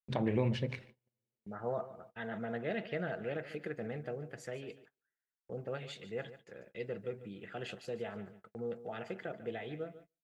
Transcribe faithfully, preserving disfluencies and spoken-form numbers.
انتوا عاملين لهم مشاكل. ما هو انا ما انا جايلك هنا، جايلك فكره ان انت وانت سيء وانت وحش قدرت قدر بيب يخلي الشخصيه دي عندك. و- وعلى فكره بلعيبه